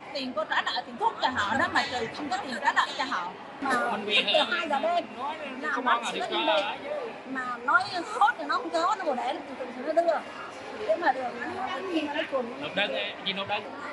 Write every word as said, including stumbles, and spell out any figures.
Tiền cô trả nợ tiền thuốc cho họ đó mà trừ không có tiền trả nợ cho họ. Mà từ hai giờ đêm nào bác sĩ đi đây mà nói sốt thì nó không có, nó bỏ để nó đưa. Thế mà được, nhưng mà nó chuồn. Nộp đơn, gì nộp đơn?